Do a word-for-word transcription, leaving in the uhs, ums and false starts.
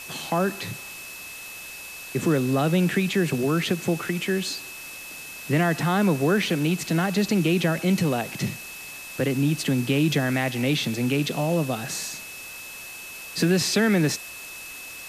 heart, if we're loving creatures, worshipful creatures, then our time of worship needs to not just engage our intellect, but it needs to engage our imaginations, engage all of us. So this sermon, this